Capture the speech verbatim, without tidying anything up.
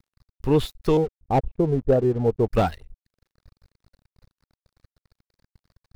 প্রস্থ আটশো মিটারের মতো প্রায়।